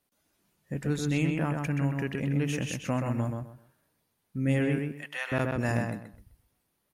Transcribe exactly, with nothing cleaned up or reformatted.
It was named after noted English astronomer Mary Adela Blagg.